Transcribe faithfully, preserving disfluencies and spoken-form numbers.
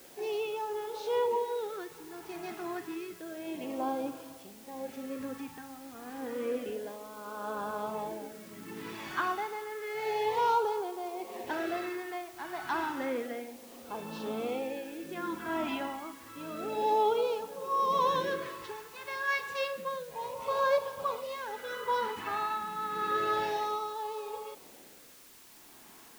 你要认识我，请到千年多季队里来，请到千年多季队里来。啊嘞嘞嘞嘞，啊嘞嘞嘞，啊嘞嘞嘞，啊嘞啊嘞嘞，看谁家还有有一花，春天的爱情放光彩，梦也很光彩。